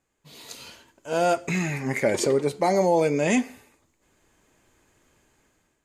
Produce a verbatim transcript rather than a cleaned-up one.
Uh, okay, so we'll just bung them all in there.